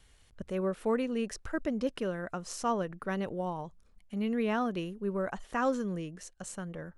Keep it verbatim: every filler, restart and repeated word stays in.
but they were forty leagues perpendicular of solid granite wall, and in reality we were a thousand leagues asunder.